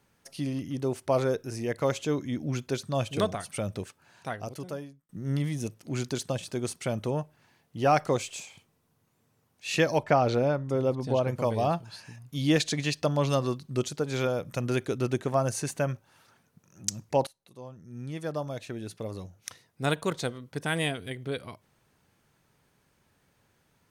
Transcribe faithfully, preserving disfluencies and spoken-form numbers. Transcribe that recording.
idą w parze z jakością i użytecznością no tak. sprzętów. Tak, A tutaj ten... nie widzę użyteczności tego sprzętu. Jakość się okaże, byleby była rynkowa. I jeszcze gdzieś tam można do, doczytać, że ten dedyk- dedykowany system pod to nie wiadomo, jak się będzie sprawdzał. No ale kurczę, pytanie jakby o...